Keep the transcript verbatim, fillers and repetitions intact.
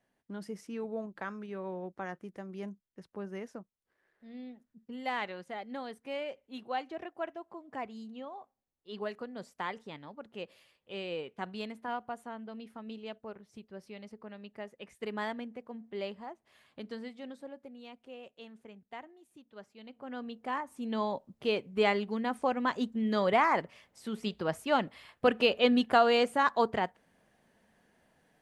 No sé si hubo un cambio para ti también después de eso. Mm, claro, o sea, no, es que igual yo recuerdo con cariño, igual con nostalgia, ¿no? Porque eh, también estaba pasando mi familia por situaciones económicas extremadamente complejas, entonces yo no solo tenía que enfrentar mi situación económica, sino que de alguna forma ignorar su situación, porque en mi cabeza otra